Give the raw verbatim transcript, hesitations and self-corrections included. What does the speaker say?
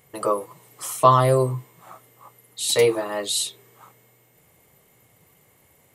and go File, Save As.